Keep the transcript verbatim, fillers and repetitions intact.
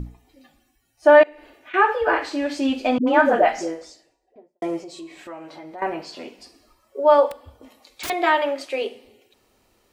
So, have you actually received any other letters concerning this issue from ten Downing Street? Well, ten Downing Street